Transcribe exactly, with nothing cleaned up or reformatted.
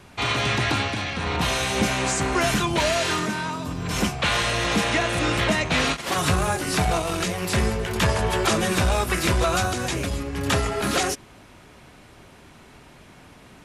Spread the word around. Guess who's begging? My heart is falling too. I'm in love with your body.